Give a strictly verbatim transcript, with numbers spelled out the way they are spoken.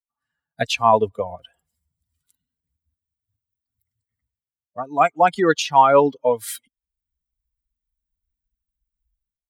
a child of God. Right? Like, like you're a child of